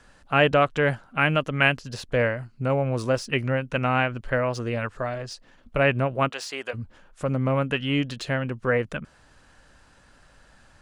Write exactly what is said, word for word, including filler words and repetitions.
Aye, Doctor, I am not the man to despair. No one was less ignorant than I of the perils of the enterprise, but I did not want to see them, from the moment that you determined to brave them.